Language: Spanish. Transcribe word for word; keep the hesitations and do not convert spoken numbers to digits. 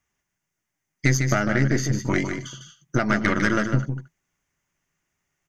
Es padre de cinco hijos, la mayor de las mujeres.